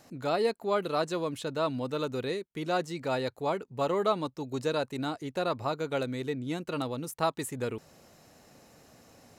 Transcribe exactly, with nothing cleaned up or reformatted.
ಗಾಯಕ್ವಾಡ್ ರಾಜವಂಶದ ಮೊದಲ ದೊರೆ ಪಿಲಾಜಿ ಗಾಯಕ್ವಾಡ್ ಬರೋಡಾ ಮತ್ತು ಗುಜರಾತಿನ ಇತರ ಭಾಗಗಳ ಮೇಲೆ ನಿಯಂತ್ರಣವನ್ನು ಸ್ಥಾಪಿಸಿದರು.